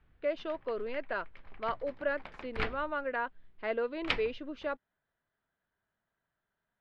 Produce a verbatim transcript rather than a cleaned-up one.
ते शो करूं येता वा उपरांत सिनेमा वांगडा हॅलोवीन वेशभुषा